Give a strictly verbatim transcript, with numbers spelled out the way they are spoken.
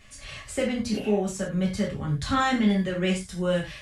seventy-four submitted on time, and then the rest were